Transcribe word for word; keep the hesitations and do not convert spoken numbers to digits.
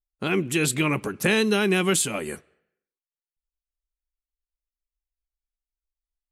I'm just gonna pretend I never saw you.